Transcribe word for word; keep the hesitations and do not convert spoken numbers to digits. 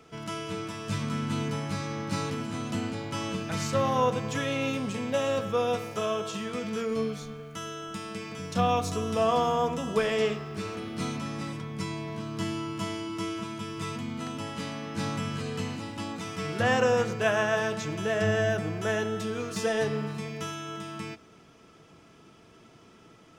I saw the dreams you never thought you'd lose, tossed along the way. Letters that you never meant to send.